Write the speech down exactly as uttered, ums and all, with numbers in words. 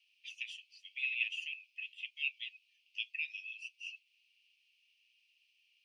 Aquestes subfamílies són principalment depredadors.